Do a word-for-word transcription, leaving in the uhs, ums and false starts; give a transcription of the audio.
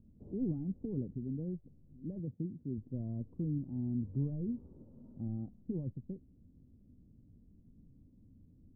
All round, four electric windows, leather seats with uh, cream and grey, uh, two Isofix.